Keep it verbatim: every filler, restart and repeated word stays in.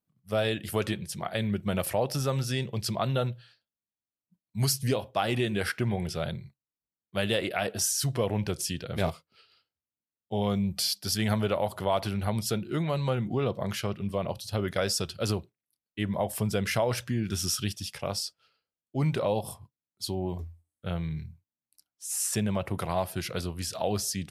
weil ich wollte ihn zum einen mit meiner Frau zusammen sehen und zum anderen mussten wir auch beide in der Stimmung sein, weil der es super runterzieht einfach. Ja. Und deswegen haben wir da auch gewartet und haben uns dann irgendwann mal im Urlaub angeschaut und waren auch total begeistert. Also eben auch von seinem Schauspiel, das ist richtig krass. Und auch so ähm, cinematografisch, also wie es aussieht,